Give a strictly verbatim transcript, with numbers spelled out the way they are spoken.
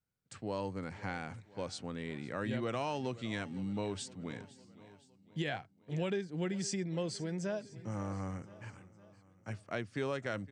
twelve and a half plus one eighty. Are yep. you at all looking at most wins? Yeah. What is what do you see most wins at? Uh, I I feel like I'm